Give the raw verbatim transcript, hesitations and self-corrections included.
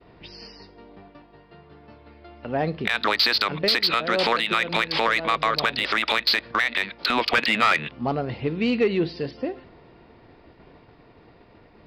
ranking. Android system six forty-nine point four eight bar twenty-three point six ranking two of twenty-nine. మనం హెవీగా use చేస్తే